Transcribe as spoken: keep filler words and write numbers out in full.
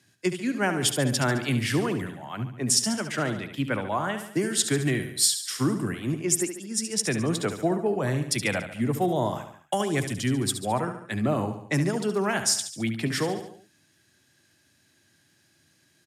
If you'd rather spend time enjoying your lawn instead of trying to keep it alive, there's good news. TruGreen is the easiest and most affordable way to get a beautiful lawn. All you have to do is water and mow, and they'll do the rest. Weed control,